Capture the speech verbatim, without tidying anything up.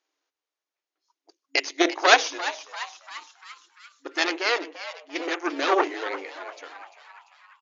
It's a good question. But then again, you never know what you're going to get in return.